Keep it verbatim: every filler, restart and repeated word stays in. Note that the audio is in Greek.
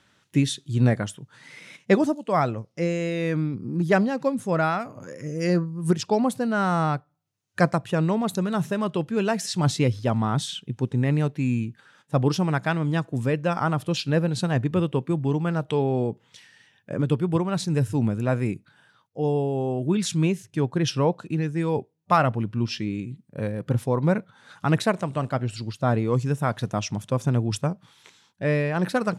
της γυναίκας του. Εγώ θα πω το άλλο. Ε, για μια ακόμη φορά ε, βρισκόμαστε να καταπιανόμαστε με ένα θέμα το οποίο ελάχιστη σημασία έχει για μας, υπό την έννοια ότι θα μπορούσαμε να κάνουμε μια κουβέντα αν αυτό συνέβαινε σε ένα επίπεδο το οποίο μπορούμε να το, με το οποίο μπορούμε να συνδεθούμε. Δηλαδή, ο Will Smith και ο Chris Rock είναι δύο πάρα πολύ πλούσιοι ε, performer. Ανεξάρτητα από το αν κάποιος τους γουστάρει ή όχι, δεν θα εξετάσουμε αυτό, αυτά είναι γούστα. Ε, ανεξάρτητα